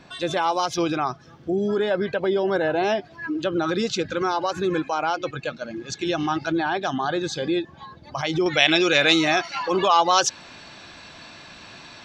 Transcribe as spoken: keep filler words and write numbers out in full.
जैसे आवास योजना, पूरे अभी टपैयों में रह रहे हैं, जब नगरीय क्षेत्र में आवास नहीं मिल पा रहा है तो फिर क्या करेंगे। इसके लिए हम मांग करने आए कि हमारे जो शहरी भाई जो बहनें जो रह रही हैं उनको आवास